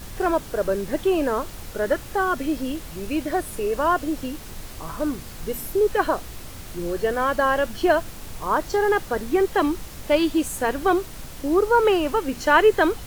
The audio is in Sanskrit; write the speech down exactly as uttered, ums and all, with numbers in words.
क्रमप्रबन्धकेन प्रदत्ताभिः विविधसेवाभिः अहं विस्मितः। योजनादारभ्य आचरणपर्यन्तं तैः सर्वं पूर्वमेव विचारितम्